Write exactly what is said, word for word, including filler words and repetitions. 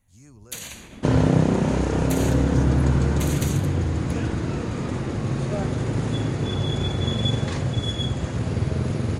You live.